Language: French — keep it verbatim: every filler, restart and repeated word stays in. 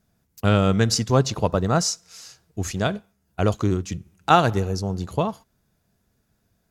euh, même si toi, tu n'y crois pas des masses, au final, alors que tu as des raisons d'y croire,